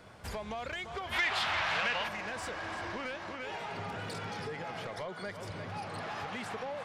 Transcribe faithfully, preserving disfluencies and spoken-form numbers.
Van Marinkovic met Finesse. Goede, goede. Tegen Schabouknecht. Verliest de bal.